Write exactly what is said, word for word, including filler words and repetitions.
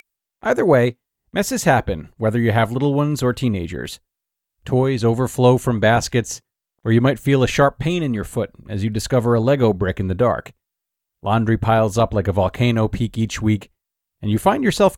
Either way, messes happen, whether you have little ones or teenagers. Toys overflow from baskets, or you might feel a sharp pain in your foot as you discover a Lego brick in the dark. Laundry piles up like a volcano peak each week, and you find yourself